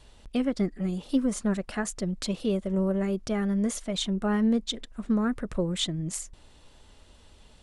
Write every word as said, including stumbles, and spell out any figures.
Evidently he was not accustomed to hear the law laid down in this fashion by a midget of my proportions.